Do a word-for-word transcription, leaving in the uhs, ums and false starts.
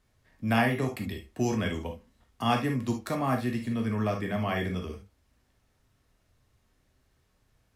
നൈഡോക്കിന്റെ പൂർണ്ണരൂപം. ആദ്യം ദുഃഖമാചരിക്കുന്നതിനുള്ള ദിനമായിരുന്നത്